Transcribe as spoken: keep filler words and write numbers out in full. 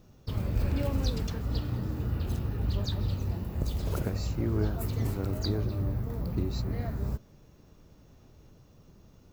Красивые зарубежные песни.